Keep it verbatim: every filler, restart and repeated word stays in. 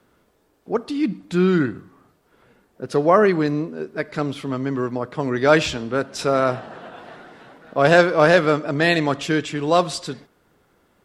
What do you do? It's a worry when that comes from a member of my congregation, but uh, I have I have a, a man in my church who loves to